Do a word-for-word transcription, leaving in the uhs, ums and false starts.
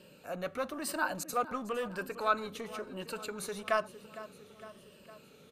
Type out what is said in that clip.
nepletu-li se na Enceladu byly detekovány něco, něco, čemu se říká